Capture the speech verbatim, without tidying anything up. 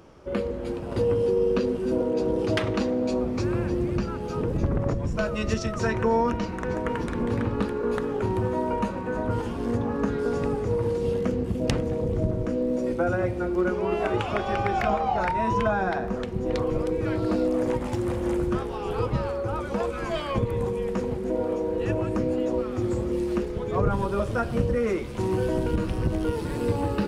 Ostatnie dziesięć sekund. Belek na górę murka i skocie dziesiątka, nieźle. Dobra młody, ostatni trik.